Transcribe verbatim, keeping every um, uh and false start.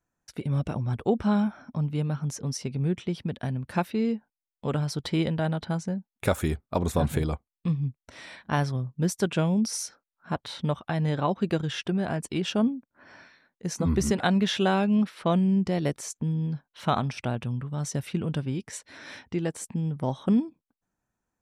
Wie immer bei Oma und Opa und wir machen es uns hier gemütlich mit einem Kaffee. Oder hast du Tee in deiner Tasse? Kaffee, aber das war ein Kaffee. Fehler. Mhm. Also, Mister Jones hat noch eine rauchigere Stimme als eh schon. Ist noch mhm. ein bisschen angeschlagen von der letzten Veranstaltung. Du warst ja viel unterwegs die letzten Wochen.